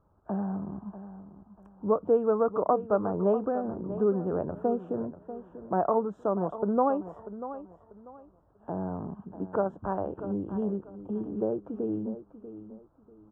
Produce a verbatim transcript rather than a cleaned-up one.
What they were worked up by my neighbor doing the renovation. My oldest son was annoyed uh, because I he he, he lately